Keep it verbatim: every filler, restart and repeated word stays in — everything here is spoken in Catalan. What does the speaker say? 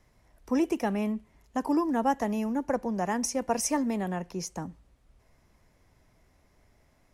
Políticament, la columna va tenir una preponderància parcialment anarquista.